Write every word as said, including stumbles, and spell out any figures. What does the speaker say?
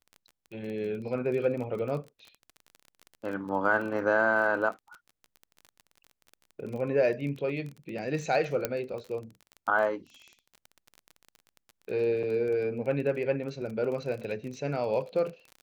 آه، المغني ده بيغني مهرجانات. المغني ده لا. المغني ده قديم طيب، يعني لسه عايش ولا ميت اصلا؟ عايش. آه، المغني ده بيغني مثلا بقاله مثلا ثلاثين سنة او اكتر.